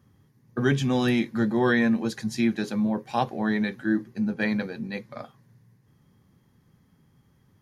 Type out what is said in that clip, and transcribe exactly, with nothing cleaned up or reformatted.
Originally, Gregorian was conceived as a more pop-oriented group in the vein of Enigma.